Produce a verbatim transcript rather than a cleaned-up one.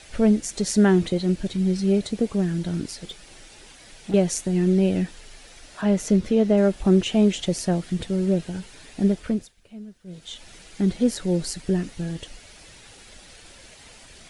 Prince dismounted and, putting his ear to the ground, answered, "Yes, they are near." Hyacinthia thereupon changed herself into a river, and the prince became a bridge, and his horse a blackbird.